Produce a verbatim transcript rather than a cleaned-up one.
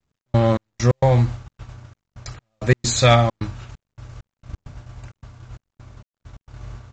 uh, draw this um,